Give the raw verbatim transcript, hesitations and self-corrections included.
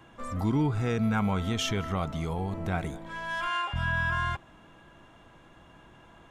گروه نمایش رادیو دری.